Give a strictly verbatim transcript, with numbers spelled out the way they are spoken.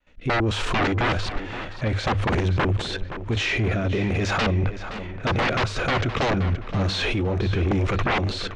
He was fully dressed, except for his boots, which he had in his hand, and he asked her to climb, as he wanted to leave at once.